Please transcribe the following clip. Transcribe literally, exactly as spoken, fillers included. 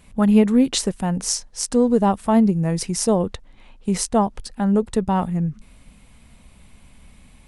When he had reached the fence, still without finding those he sought, he stopped and looked about him.